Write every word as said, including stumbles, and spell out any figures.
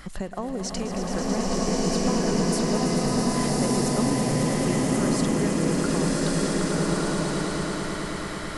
had always taken for granted that his father was wrong, that his own name would be the first river called.